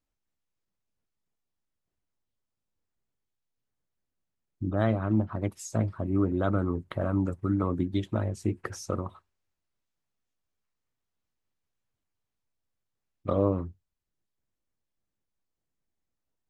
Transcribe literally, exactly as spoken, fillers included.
ده يا عم الحاجات السايحة دي واللبن والكلام ده كله ما بيجيش معايا سكة الصراحة. اه.